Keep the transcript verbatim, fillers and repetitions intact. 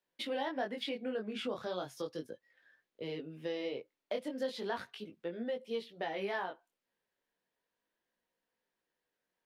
בשבילהם, ועדיף שיתנו למישהו אחר לעשות את זה. ועצם זה שלך, כאילו, באמת יש בעיה,